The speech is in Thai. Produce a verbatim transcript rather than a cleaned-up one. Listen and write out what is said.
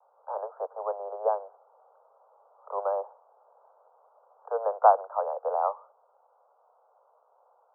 อ่านหนังสือเพียงวันนี้หรือยังรู้ไหมเรื่องนั้นกลายเป็นข่าวใหญ่ไปแล้ว